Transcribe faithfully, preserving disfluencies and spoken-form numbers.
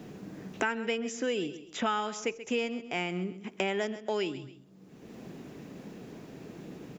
Tan Beng-Sui, Charles Sixteen, and Alan Oei.